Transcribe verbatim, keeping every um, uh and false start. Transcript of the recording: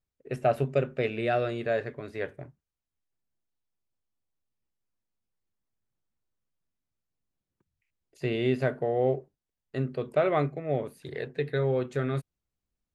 Está súper peleado en ir a ese concierto. Sí, sacó, en total van como siete, creo ocho, no sé.